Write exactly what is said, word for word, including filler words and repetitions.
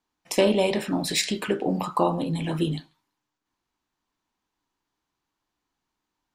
Twee leden van onze skiclub omgekomen in een lawine.